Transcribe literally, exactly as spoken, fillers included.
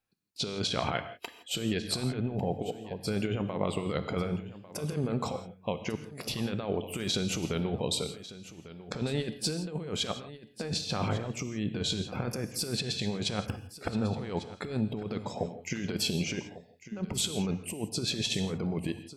这小孩，所以也真的怒吼过，哦，真的就像爸爸说的，可能站在门口，哦，就听得到我最深处的怒吼声，可能也真的会有效，但小孩要注意的是，他在这些行为下可能会有更多的恐惧的情绪，那不是我们做这些行为的目的。